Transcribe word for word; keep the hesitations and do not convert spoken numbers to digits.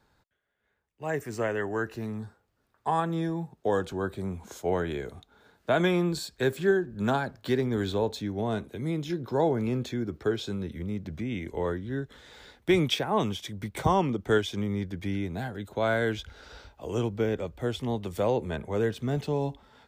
Life is either working on you or it's working for you. That means if you're not getting the results you want, it means you're growing into the person that you need to be, or you're being challenged to become the person you need to be, and that requires a little bit of personal development, whether it's mental,